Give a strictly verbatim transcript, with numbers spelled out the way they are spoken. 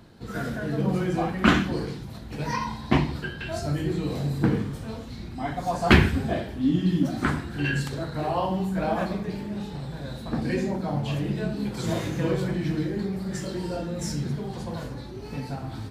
dois aqui não foi. Estabilizou, não foi. Marca a passagem do pé. Isso. Isso. Fica calmo, crava. Três no count aí. Só que dois foi de joelho e um foi estabilizado lá em cima.